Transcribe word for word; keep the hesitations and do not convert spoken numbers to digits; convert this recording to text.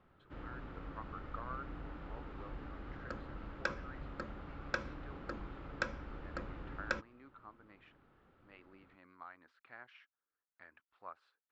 to learn the proper guard, all the well-known tricks and forgeries he still goes for, and an entirely new combination may leave him minus cash and plus